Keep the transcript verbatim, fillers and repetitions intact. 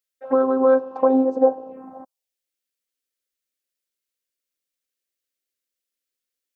where we were twenty years ago?